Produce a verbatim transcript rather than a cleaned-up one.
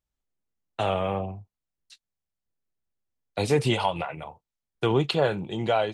呃，哎，这题好难哦。The Weeknd 应该